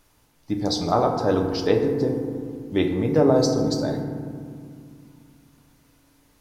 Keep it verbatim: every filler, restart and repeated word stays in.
Die Personalabteilung bestätigte, wegen Minderleistung ist ein